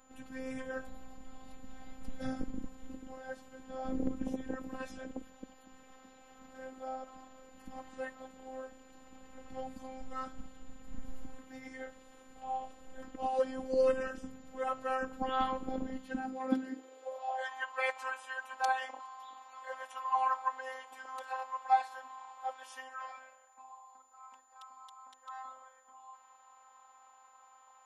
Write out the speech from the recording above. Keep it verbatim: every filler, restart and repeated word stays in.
to be here. And I ask that God would see their presence. And uh, I'm thankful for it. I'm hopeful that to be here. Uh, and all you warriors, we are very proud of each and every one of you. Uh, and your veterans here today. And it's an honor for me to have a blessing of the Shira.